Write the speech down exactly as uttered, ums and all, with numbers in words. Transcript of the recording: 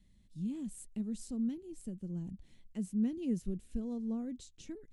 "Yes, ever so many," said the lad. "As many as would fill a large church."